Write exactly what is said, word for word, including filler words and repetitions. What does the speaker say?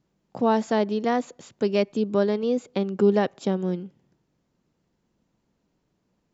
Quesadillas Spaghetti Bolognese and Gulab Jamun